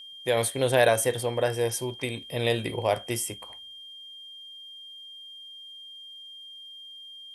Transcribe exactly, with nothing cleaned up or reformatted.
Digamos que uno saber hacer sombras es útil en el dibujo artístico.